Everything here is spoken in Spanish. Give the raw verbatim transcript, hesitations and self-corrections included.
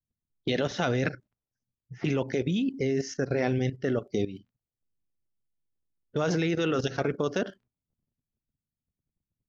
Quiero saber si lo que vi es realmente lo que vi. ¿Tú has leído los de Harry Potter?